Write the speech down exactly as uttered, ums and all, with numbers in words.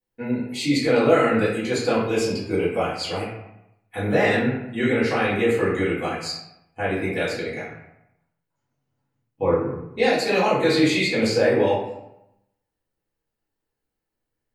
And she's going to learn that you just don't listen to good advice, right? And then you're going to try and give her good advice. How do you think that's going to go? Or yeah, it's going to harm, because she's going to say, well,